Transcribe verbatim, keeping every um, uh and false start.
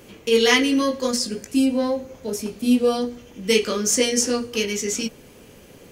el ánimo constructivo, positivo, de consenso que necesita.